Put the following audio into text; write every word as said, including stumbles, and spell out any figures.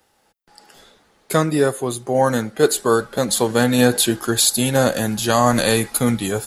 Cundieff was born in Pittsburgh, Pennsylvania to Christina and John A. Cundieff.